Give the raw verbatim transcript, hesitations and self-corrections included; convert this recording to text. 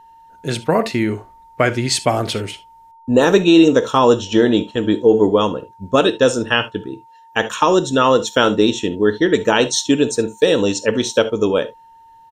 is brought to you by these sponsors. Navigating the college journey can be overwhelming, but it doesn't have to be. At College Knowledge Foundation, we're here to guide students and families every step of the way.